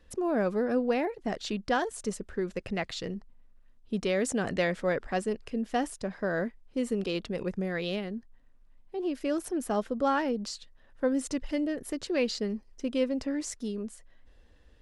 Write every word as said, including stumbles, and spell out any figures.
moreover aware that she does disapprove the connection. He dares not therefore at present confess to her his engagement with Marianne, and he feels himself obliged, from his dependent situation, to give into her schemes.